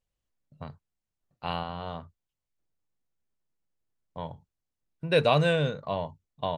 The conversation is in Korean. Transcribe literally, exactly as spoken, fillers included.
어. 아, 어. 근데 나는, 어, 어.